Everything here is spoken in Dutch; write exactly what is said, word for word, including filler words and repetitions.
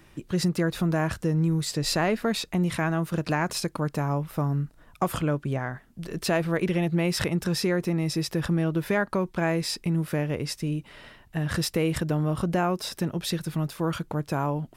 Die presenteert vandaag de nieuwste cijfers en die gaan over het laatste kwartaal van afgelopen jaar. Het cijfer waar iedereen het meest geïnteresseerd in is, is de gemiddelde verkoopprijs. In hoeverre is die uh, gestegen dan wel gedaald ten opzichte van het vorige kwartaal?